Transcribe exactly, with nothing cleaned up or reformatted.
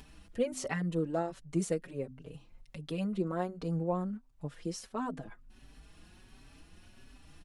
Prince Andrew laughed disagreeably, again reminding one of his father.